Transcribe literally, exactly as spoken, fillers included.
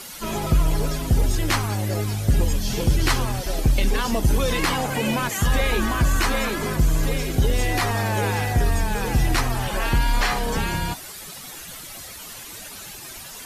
And I'ma put it on for my state, my state. Yeah.